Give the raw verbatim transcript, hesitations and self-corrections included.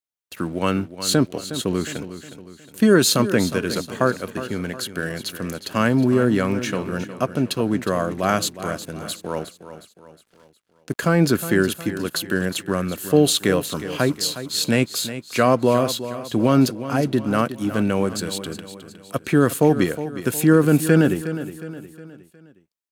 through one simple solution. Fear is something that is a part of the human experience from the time we are young children up until we draw our last breath in this world. The kinds of fears people experience run the full scale from heights, snakes, job loss, to ones I did not even know existed. Apeirophobia, the fear of infinity.